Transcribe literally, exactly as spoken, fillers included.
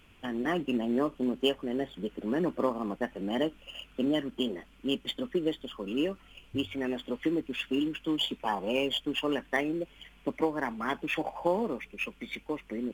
ανάγκη να νιώθουν ότι έχουν ένα συγκεκριμένο πρόγραμμα κάθε μέρα και μια ρουτίνα. Η επιστροφή δε στο σχολείο, η συναναστροφή με τους φίλους τους, οι παρέες τους, όλα αυτά είναι το πρόγραμμά τους, ο χώρος τους, ο φυσικός που είναι